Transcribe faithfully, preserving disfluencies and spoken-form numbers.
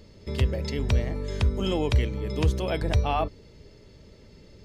के बैठे हुए हैं उन लोगों के लिए। दोस्तों अगर आप